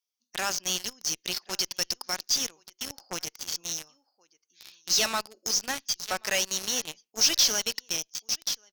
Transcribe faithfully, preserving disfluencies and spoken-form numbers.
Разные люди приходят в эту квартиру и уходят из нее. Я могу узнать, по крайней мере, уже человек пять.